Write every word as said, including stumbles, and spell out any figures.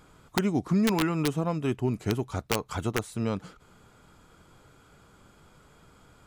그리고 금융 올렸는데 사람들이 돈 계속 갖다 가져다 쓰면